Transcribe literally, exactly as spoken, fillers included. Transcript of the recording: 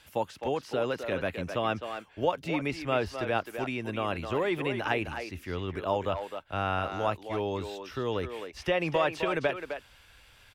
Fox Sports, so let's go back in time. What do you miss most about footy in the nineties, or even in the eighties, if you're a little bit older, uh, like yours truly? Standing by, two and about